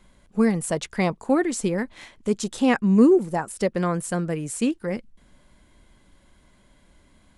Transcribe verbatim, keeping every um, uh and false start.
We're in such cramped quarters here that you can't move without stepping on somebody's secret.